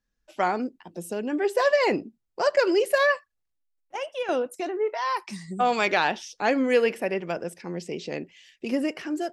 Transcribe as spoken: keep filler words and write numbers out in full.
from episode number seven. Welcome, Lisa. Thank you. It's good to be back. Oh my gosh. I'm really excited about this conversation because it comes up